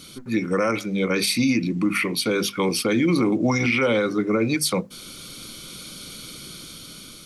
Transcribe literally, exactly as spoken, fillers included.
граждане России или бывшего Советского Союза, уезжая за границу,